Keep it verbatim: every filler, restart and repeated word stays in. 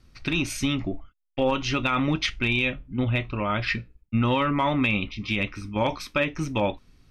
Trim cinco pode jogar multiplayer no RetroArch normalmente, de Xbox para Xbox.